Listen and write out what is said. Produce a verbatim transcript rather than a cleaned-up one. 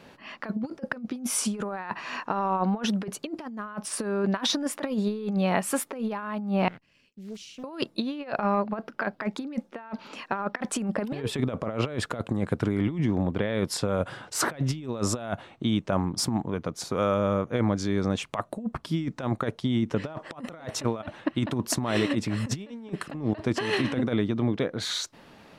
как будто компенсируя, может быть, интонацию, наше настроение, состояние, еще и вот какими-то картинками. Я всегда поражаюсь, как некоторые люди умудряются сходила за и там этот эмодзи, значит, покупки там какие-то, да, потратила, и тут смайлик этих денег, ну, вот эти и так далее. Я думаю,